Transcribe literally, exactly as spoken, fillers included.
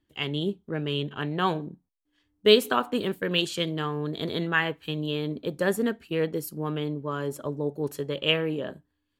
Any remain unknown. Based off the information known, and in my opinion, it doesn't appear this woman was a local to the area.